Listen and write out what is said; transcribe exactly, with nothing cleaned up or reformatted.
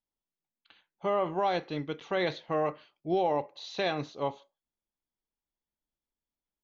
Her writing betrays her warped sense of